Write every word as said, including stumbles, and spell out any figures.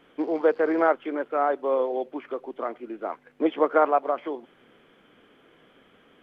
un veterinar cine să aibă o pușcă cu tranquilizante. Nici măcar la Brașov.